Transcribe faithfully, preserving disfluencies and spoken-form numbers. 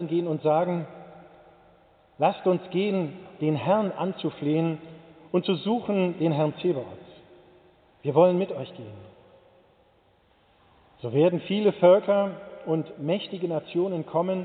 gehen und sagen, lasst uns gehen, den Herrn anzuflehen und zu suchen den Herrn Zebaoth. Wir wollen mit euch gehen. So werden viele Völker und mächtige Nationen kommen